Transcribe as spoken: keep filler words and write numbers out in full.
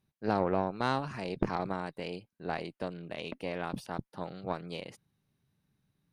流浪貓喺跑馬地禮頓里嘅垃圾桶搵野食